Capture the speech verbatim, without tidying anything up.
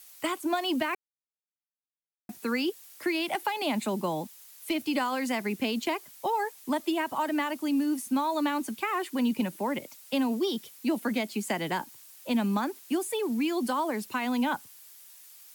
That's money back. Three, create a financial goal. fifty dollars every paycheck, or let the app automatically move small amounts of cash when you can afford it. In a week, you'll forget you set it up. In a month, you'll see real dollars piling up.